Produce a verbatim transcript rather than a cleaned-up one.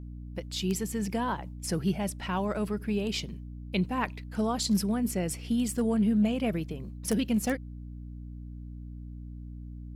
But Jesus is God, so he has power over creation. In fact, Colossians one says he's the one who made everything, so he can certainly